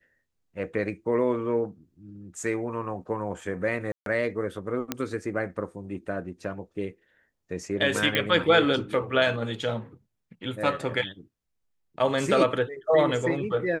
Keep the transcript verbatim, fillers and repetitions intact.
È pericoloso mh, se uno non conosce bene le regole, soprattutto se si va in profondità. Diciamo che se si Eh sì, rimane che poi nei quello è il giochi, problema, diciamo. Il fatto che eh, aumenta la sì, se, se- pressione, se inizi comunque. a